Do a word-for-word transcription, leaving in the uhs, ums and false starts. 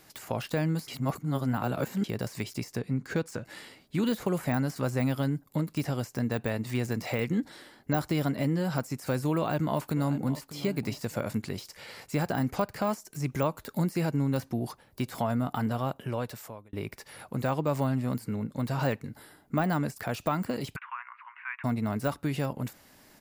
Vorstellen müssen, emotionale Öffentlichkeit hier das Wichtigste in Kürze. Judith Holofernes war Sängerin und Gitarristin der Band Wir sind Helden. Nach deren Ende hat sie zwei Soloalben aufgenommen und Tiergedichte veröffentlicht. Sie hat einen Podcast, sie bloggt und sie hat nun das Buch Die Träume anderer Leute vorgelegt. Und darüber wollen wir uns nun unterhalten. Mein Name ist Kai Spanke, ich betreue in unserem Feuilleton die neuen Sachbücher und